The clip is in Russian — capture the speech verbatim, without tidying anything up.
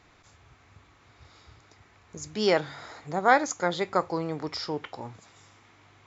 сбер давай расскажи какую нибудь шутку